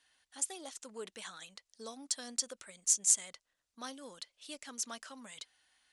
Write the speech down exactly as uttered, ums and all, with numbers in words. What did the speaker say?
As they left the wood behind, Long turned to the prince and said, "My lord, here comes my comrade."